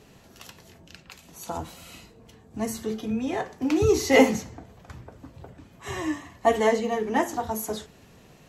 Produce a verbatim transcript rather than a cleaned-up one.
صافي نصف الكميه نيشان. هاد العجينه البنات راه خاصها